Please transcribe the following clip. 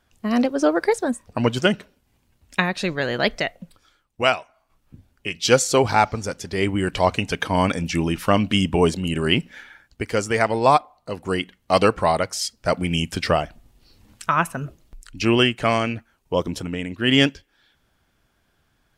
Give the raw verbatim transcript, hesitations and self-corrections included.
And it was over Christmas. And what'd you think? I actually really liked it. Well, it just so happens that today we are talking to Con and Julie from B-Boys Meadery because they have a lot of great other products that we need to try. Awesome. Julie, Con, welcome to the main ingredient.